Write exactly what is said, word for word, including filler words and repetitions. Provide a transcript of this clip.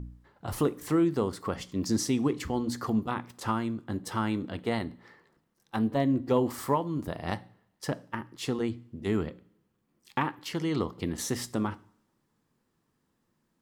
I flick through those questions and see which ones come back time and time again, and then go from there to actually do it. Actually look in a systematic